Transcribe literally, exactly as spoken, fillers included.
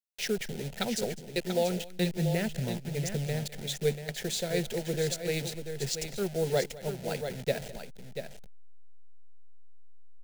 Churchmen in council, it launched an anathema against the masters who had exercised over their slaves this terrible right of life and death.